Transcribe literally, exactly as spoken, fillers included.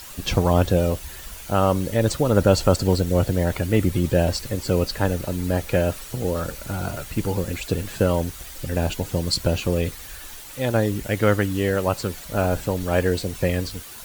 Toronto. Um, and it's one of the best festivals in North America, maybe the best, and so it's kind of a mecca for uh, people who are interested in film, international film especially. And I, I go every year. Lots of uh, film writers and fans